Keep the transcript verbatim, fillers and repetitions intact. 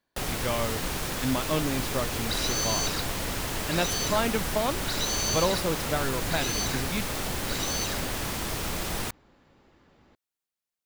You go, and my only instruction is survive. And that's kind of fun, but also it's very repetitive, because if you